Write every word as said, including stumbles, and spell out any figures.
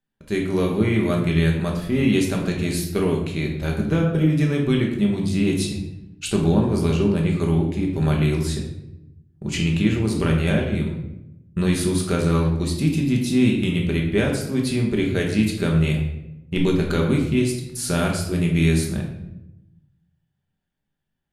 этой главы Евангелия от Матфея есть там такие строки: «Тогда приведены были к нему дети, чтобы он возложил на них руки и помолился. Ученики же возбраняли им. Но Иисус сказал: пустите детей и не препятствуйте им приходить ко мне, ибо таковых есть Царство Небесное».